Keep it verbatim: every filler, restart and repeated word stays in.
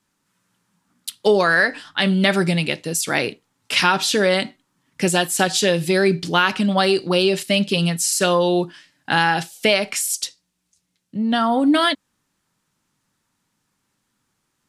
Or I'm never going to get this right. Capture it, because that's such a very black and white way of thinking. It's so uh, fixed. No, not.